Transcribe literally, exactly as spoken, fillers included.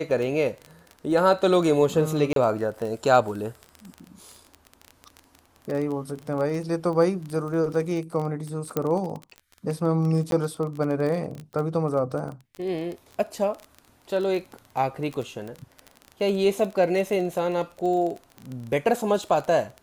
करेंगे। यहाँ तो लोग इमोशंस लेके भाग जाते हैं, क्या बोले, क्या ही बोल सकते हैं भाई। इसलिए तो भाई जरूरी होता है कि एक कम्युनिटी चूज करो जिसमें म्यूचुअल रिस्पेक्ट बने रहे, तभी तो मजा आता है। हम्म अच्छा चलो एक आखिरी क्वेश्चन है, क्या ये सब करने से इंसान आपको बेटर समझ पाता है?